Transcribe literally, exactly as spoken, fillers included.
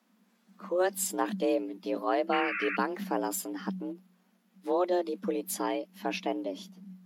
Kurz nachdem die Räuber die Bank verlassen hatten, wurde die Polizei verständigt.